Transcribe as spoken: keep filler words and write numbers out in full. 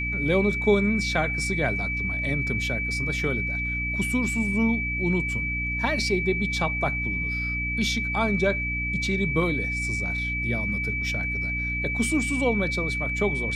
Leonard Cohen'in şarkısı geldi aklıma. Anthem şarkısında şöyle der. Kusursuzluğu unutun. Her şeyde bir çatlak bulunur. Işık ancak içeri böyle sızar diye anlatır bu şarkıda. Ya kusursuz olmaya çalışmak çok zor.